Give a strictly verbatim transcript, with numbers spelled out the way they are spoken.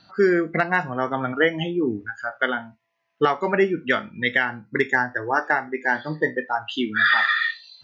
คือพนักงานของเรากำลังเร่งให้อยู่นะครับกำลังเราก็ไม่ได้หยุดหย่อนในการบริการแต่ว่าการบริการต้องเป็นไปตามคิวนะครับ